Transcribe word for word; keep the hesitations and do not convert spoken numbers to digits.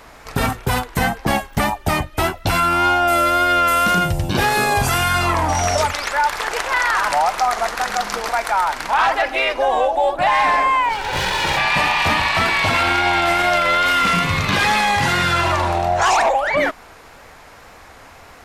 รายการมาจากที่กูหูกูเพลง